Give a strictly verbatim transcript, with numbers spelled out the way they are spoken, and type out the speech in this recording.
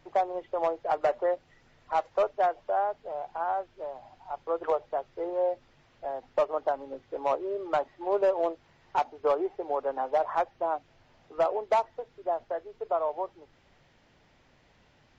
این تامین اجتماعی البته هفتاد درصد از افراد بازنشسته سازمان تامین اجتماعی مشمول اون افزایش مورد نظر هستند و اون بخش سی درصدی که برآورد میشه